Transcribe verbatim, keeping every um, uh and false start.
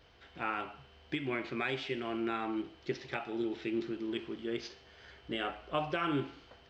uh, bit more information on um, just a couple of little things with the liquid yeast. Now, I've done